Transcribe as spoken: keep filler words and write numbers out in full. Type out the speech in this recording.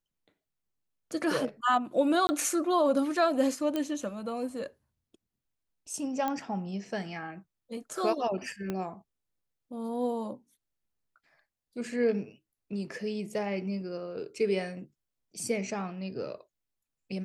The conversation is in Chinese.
这个很对，辣，我没有吃过，我都不知道你在说的是什么东西。新疆炒米粉呀，没做过可好吃了。哦，就是你可以在那个这边线上那个